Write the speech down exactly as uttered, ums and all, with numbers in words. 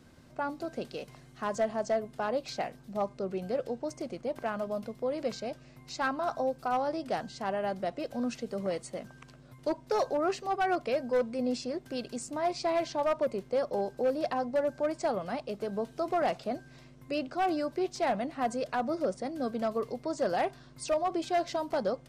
প্রান্ত থেকে হাজার হাজার বারেকসার ভক্তবৃন্দের উপস্থিতিতে প্রাণবন্ত পরিবেশে শামা ও কাওয়ালি গান সারা রাত ব্যাপী অনুষ্ঠিত হয়েছে। উক্ত উরুস মোবারকে গদ্দিনীশীল পীর ইসমাইল শাহের সভাপতিত্বে ও অলি আকবরের পরিচালনায় এতে বক্তব্য রাখেন বিটঘর ইউপির চেয়ারম্যান হাজী আবুল হোসেন, নবীনগর উপজেলার শ্রম বিষয়ক সম্পাদক